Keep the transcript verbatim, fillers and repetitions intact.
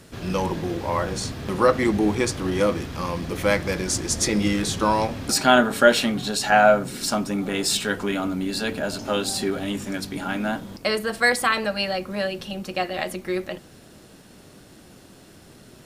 notable artists. The reputable history of it, um, the fact that it's, it's ten years strong. It's kind of refreshing to just have something based strictly on the music as opposed to anything that's behind that. It was the first time that we like really came together as a group and